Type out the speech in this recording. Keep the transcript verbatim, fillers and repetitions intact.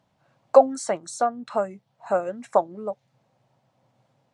功成身退響俸祿